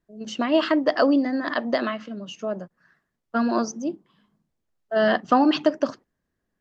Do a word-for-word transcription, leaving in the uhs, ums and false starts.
ومش معايا حد قوي ان انا ابدا معاه في المشروع ده. فاهمه قصدي؟ ف- فهو محتاج